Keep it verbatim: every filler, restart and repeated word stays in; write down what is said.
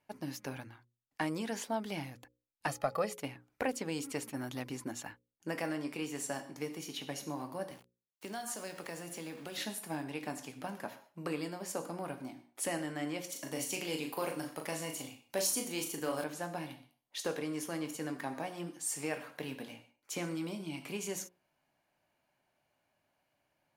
в одну сторону. Они расслабляют, а спокойствие противоестественно для бизнеса. Накануне кризиса две тысячи восьмого года финансовые показатели большинства американских банков были на высоком уровне. Цены на нефть достигли рекордных показателей – почти двести долларов за баррель, что принесло нефтяным компаниям сверхприбыли. Тем не менее, кризис